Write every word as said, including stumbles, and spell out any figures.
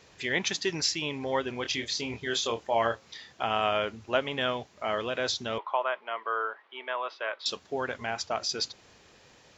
If you're interested in seeing more than what you've seen here so far, uh, let me know or let us know. Call that number, email us at support at mass dot system.